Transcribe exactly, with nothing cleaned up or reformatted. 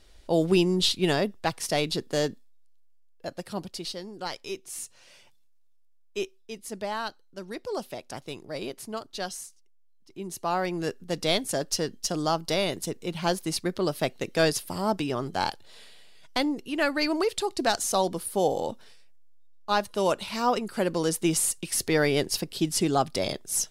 or whinge, you know, backstage at the at the competition. Like it's it it's about the ripple effect, I think, Ree. It's not just inspiring the, the dancer to to love dance. It it has this ripple effect that goes far beyond that. And, you know, Ree, when we've talked about soul before, I've thought, how incredible is this experience for kids who love dance?